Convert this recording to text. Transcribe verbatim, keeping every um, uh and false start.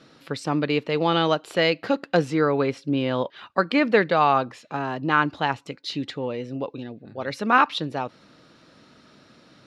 For somebody, if they want to, let's say, cook a zero waste meal or give their dogs uh, non-plastic chew toys, and what you know, what are some options out there?